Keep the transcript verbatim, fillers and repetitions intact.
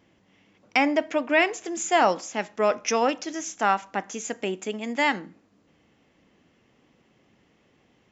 And the programmes themselves have brought joy to the staff participating in them.